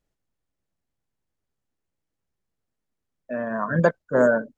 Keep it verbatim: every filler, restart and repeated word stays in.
آه، عندك